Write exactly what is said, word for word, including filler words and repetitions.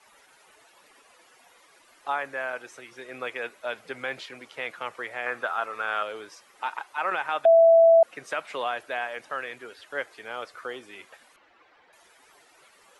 I know, just like in like a, a dimension we can't comprehend. I don't know. It was. I I don't know how they conceptualize that and turn it into a script. You know, it's crazy.